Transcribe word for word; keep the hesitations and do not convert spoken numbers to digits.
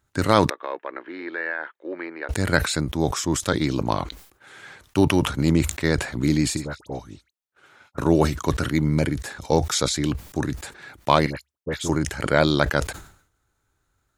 rautakaupan viileää kumin ja teräksen tuoksuista ilmaa. Tutut nimikkeet vilisivät ohi. Ruohikot, rimmerit, oksasilppurit, painepesurit, rälläkät.